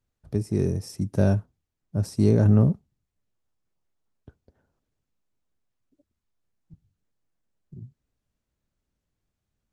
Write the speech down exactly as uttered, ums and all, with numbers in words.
especie de cita a ciegas, ¿no?